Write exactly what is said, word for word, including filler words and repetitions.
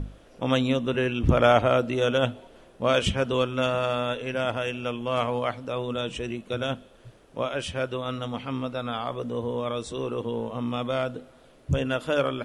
ومن يضلل فلا هادي له وأشهد أن لا إله إلا الله وحده لا شريك له وأشهد أن محمدا عبده ورسوله أما بعد فإن خير